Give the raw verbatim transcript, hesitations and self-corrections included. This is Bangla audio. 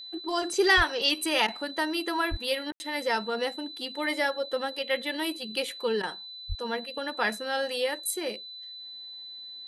বলছিলাম এই যে এখন তো আমি তোমার বিয়ের অনুষ্ঠানে যাব, আমি এখন কি পরে যাব তোমাকে এটার জন্যই জিজ্ঞেস করলাম। তোমার কি কোনো পার্সোনাল ইয়ে আছে?